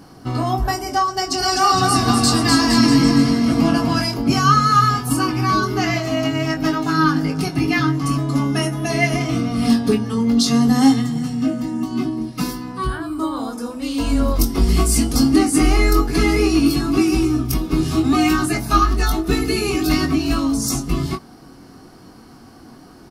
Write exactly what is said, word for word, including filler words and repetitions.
Tombe di donne generose non ce n'è, con amore in piazza grande, meno male che briganti come me qui non ce n'è. A modo mio, sento un deseo querido mío, me hace falta un pedirle a Dios.